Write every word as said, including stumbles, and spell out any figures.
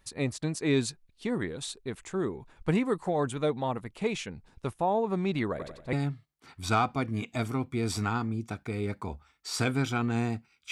This instance is curious, if true, but he records without modification the fall of a meteorite. V západní Evropě známý také jako Seveřané